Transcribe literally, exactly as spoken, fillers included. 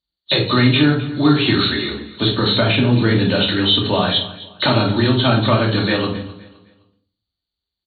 At Grainger, we're here for you with professional-grade industrial supplies. Count on real-time product availability.